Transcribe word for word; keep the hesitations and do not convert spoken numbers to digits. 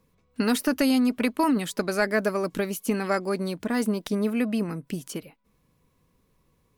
Но что-то я не припомню, чтобы загадывала провести новогодние праздники не в любимом Питере.